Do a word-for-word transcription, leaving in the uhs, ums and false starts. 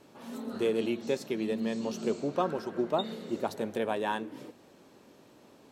de delictes que evidentment ens preocupa, ens ocupa i que estem treballant